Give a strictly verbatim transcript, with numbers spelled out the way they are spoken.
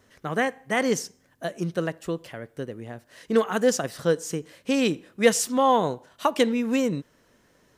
Now that, that is an intellectual character that we have. You know, others I've heard say, hey, we are small, how can we win?